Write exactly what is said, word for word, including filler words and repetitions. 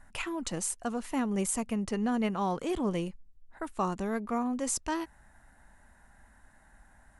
countess of a family second to none in all Italy, her father a Grand d'Espagne.